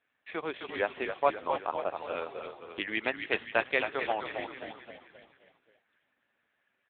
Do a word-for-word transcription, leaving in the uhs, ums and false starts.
fut reçu assez froidement par sa sœur, qui lui manifesta quelques rancune.